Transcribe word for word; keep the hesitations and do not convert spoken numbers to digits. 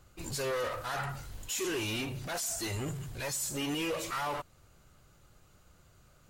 They're actually busting. Let's renew our